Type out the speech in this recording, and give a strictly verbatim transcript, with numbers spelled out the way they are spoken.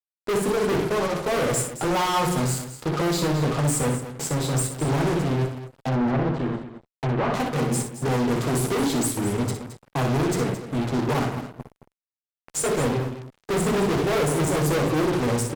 Basically, forest allows us to question the concepts such as duality and unity, and what happens when the two species meet are rooted into one. Second, basically, forest is also a good place